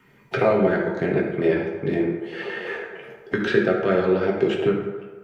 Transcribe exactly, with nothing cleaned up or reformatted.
traumaja kokeneet miehet, niin yksi tapa, jolla he pystyvät